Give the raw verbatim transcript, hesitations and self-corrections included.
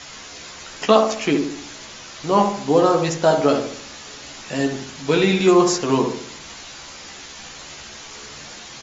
Clark Street, North Buona Vista Drive, and Belilios Road.